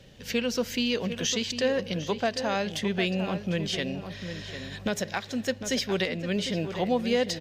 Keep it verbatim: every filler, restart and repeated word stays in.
Philosophie und Geschichte in Wuppertal, Tübingen und München. neunzehnhundertachtundsiebzig wurde er in München promoviert